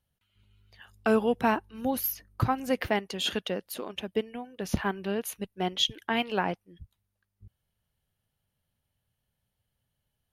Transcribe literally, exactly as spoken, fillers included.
Europa muss konsequente Schritte zur Unterbindung des Handels mit Menschen einleiten.